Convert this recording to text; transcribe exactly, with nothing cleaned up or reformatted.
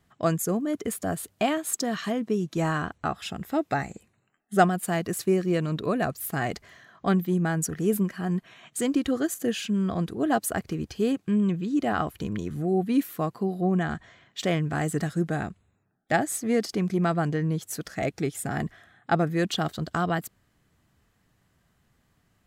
Und somit ist das erste halbe Jahr auch schon vorbei. Sommerzeit ist Ferien- und Urlaubszeit. Und wie man so lesen kann, sind die touristischen und Urlaubsaktivitäten wieder auf dem Niveau wie vor Corona, stellenweise darüber. Das wird dem Klimawandel nicht zuträglich sein, aber Wirtschaft und Arbeitsplätze